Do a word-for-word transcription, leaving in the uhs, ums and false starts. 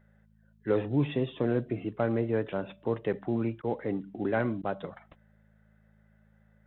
Los buses son el principal medio de transporte público en Ulán Bator.